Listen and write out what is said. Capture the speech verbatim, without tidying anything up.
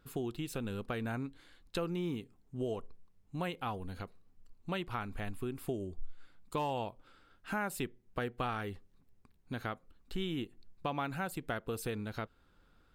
ฟูที่เสนอไปนั้นเจ้าหนี้โหวตไม่เอานะครับไม่ผ่านแผนฟื้นฟูก็ห้าสิบปลายๆนะครับที่ประมาณ ห้าสิบแปดเปอร์เซ็นต์ นะครับ